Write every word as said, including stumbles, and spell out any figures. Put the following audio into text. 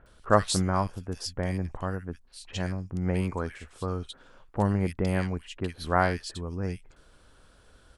Across the mouth of this abandoned part of its channel, the main glacier flows, forming a dam which gives rise to a lake.